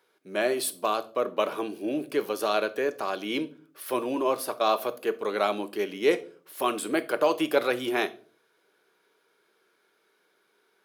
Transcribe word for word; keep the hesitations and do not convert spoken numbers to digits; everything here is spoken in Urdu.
میں اس بات پر برہم ہوں کہ وزارت تعلیم فنون اور ثقافت کے پروگراموں کے لیے فنڈز میں کٹوتی کر رہی ہیں۔